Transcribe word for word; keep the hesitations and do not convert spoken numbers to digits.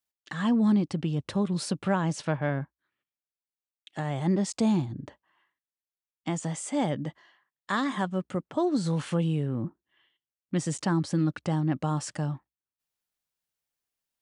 I want it to be a total surprise for her." "I understand. As I said, I have a proposal for you." Missus Thompson looked down at Bosco.